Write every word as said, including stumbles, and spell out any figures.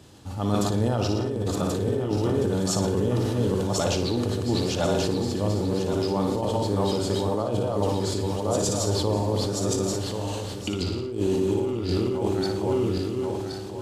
à m'entraîner, à jouer, à s'entraîner, à jouer. Dans les centres premiers, moi, ça, je joue, je joue, je garde, je joue. Sinon, je joue encore, c'est dans ces jours-là, alors que ces jours-là, c'est ça, c'est ça, c'est ça, c'est ça, de jeu et de jeu, de jeu.